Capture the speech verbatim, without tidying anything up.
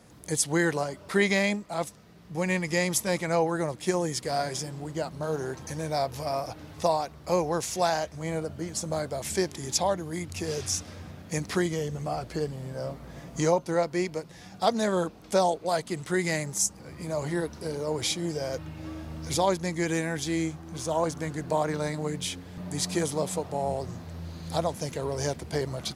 It's weird, like pregame, I've went into games thinking, oh, we're going to kill these guys, and we got murdered. And then I've uh, thought, oh, we're flat, and we ended up beating somebody by fifty. It's hard to read kids in pregame, in my opinion, you know. You hope they're upbeat, but I've never felt like in pregames, you know, here at, at O S U that there's always been good energy. There's always been good body language. These kids love football. And I don't think I really have to pay much attention.